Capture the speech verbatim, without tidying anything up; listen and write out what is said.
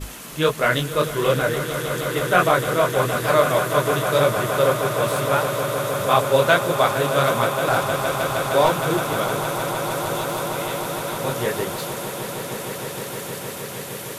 ପ୍ରିୟ ପ୍ରାଣୀଙ୍କ ତୁଳନାରେ ଚିତାବାଘର ପଞ୍ଝାର ନଖଗୁଡ଼ିକର ଭିତରକୁ ପଶିବା ବା ପଦାକୁ ବାହାରିବାର ମାତ୍ରା କମ୍ ହୋଇଥିବା ଦିଆଯାଇଛି।